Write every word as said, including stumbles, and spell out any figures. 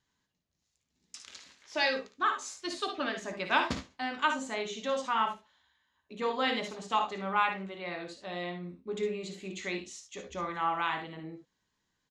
So that's the supplements I give her. Um, as I say, she does have, you'll learn this when I start doing my riding videos, um, we do use a few treats during our riding, and